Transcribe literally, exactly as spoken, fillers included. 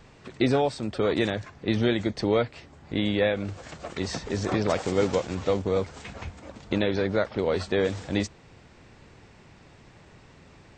He's awesome to it, you know. He's really good to work. He um, is is is like a robot in the dog world. He knows exactly what he's doing, and he's